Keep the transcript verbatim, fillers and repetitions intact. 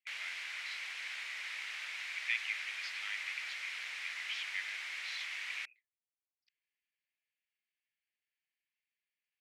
Thank you for this time because we know that your spirit is speaking.